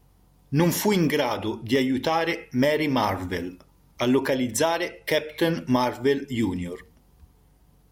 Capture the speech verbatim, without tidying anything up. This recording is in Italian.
Non fu in grado di aiutare Mary Marvel a localizzare Captain Marvel junior